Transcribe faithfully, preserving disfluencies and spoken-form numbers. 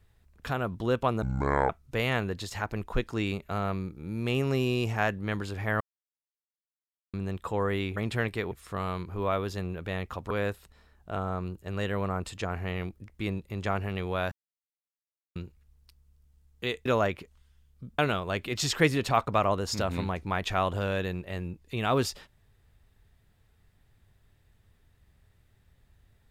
kind of blip on the map band that just happened quickly. Um, mainly had members of Heroin, and then Corey Brain Tourniquet, from who I was in a band called with, um, and later went on to John Henry, being in John Henry West. It you know, like I don't know, like it's just crazy to talk about all this stuff mm-hmm. from like my childhood, and and you know I was.